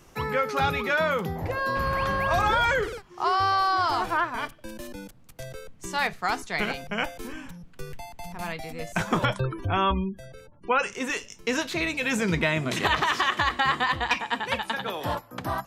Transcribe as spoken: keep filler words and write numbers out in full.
Go, Cloudy, go! Go! Oh, no! Oh! So frustrating. How about I do this? um, what is it? Is it cheating? It is in the game, I guess.